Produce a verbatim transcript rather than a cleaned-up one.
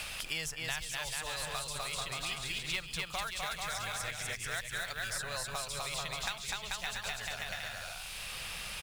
is National Soil Conservation Week. Jim Tokarczuk is the Executive Director of the Soil Conservation Council of Canada.